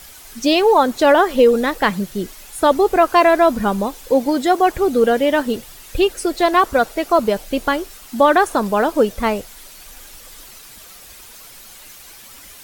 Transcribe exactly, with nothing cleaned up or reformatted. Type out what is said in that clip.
ଯେଉଁ ଅଞ୍ଚଳ ହେଉନା କାହିଁକି ସବୁ ପ୍ରକାରର ଭ୍ରମ ଓ ଗୁଜବଠୁ ଦୂରରେ ରହି ଠିକ୍ ସୂଚନା ପ୍ରତ୍ୟେକ ବ୍ୟକ୍ତି ପାଇଁ ବଡ଼ ସମ୍ବଳ ହୋଇଥାଏ।